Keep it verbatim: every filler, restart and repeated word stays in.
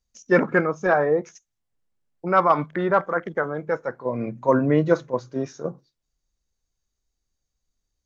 Quiero que no sea ex. Una vampira prácticamente hasta con colmillos postizos.